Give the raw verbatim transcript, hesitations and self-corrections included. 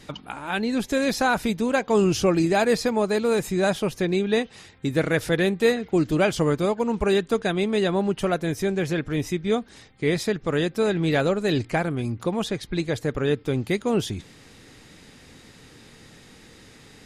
Han ido ustedes a Fitur a consolidar ese modelo de ciudad sostenible y de referente cultural, sobre todo con un proyecto que a mí me llamó mucho la atención desde el principio, que es el proyecto del Mirador del Carmen. ¿Cómo se explica este proyecto? ¿En qué consiste?